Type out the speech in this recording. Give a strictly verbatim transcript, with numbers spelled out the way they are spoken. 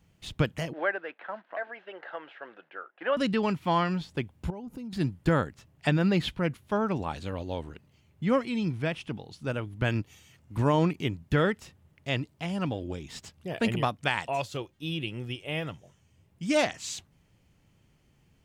But that, where do they come from? Everything comes from the dirt. You know what they do on farms? They grow things in dirt, and then they spread fertilizer all over it. You're eating vegetables that have been grown in dirt and animal waste. Yeah, Think about that. Also eating the animal. Yes.